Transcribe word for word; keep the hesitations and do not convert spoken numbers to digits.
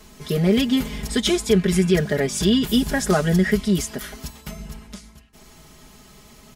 хоккейной лиги с участием президента России и прославленных хоккеистов.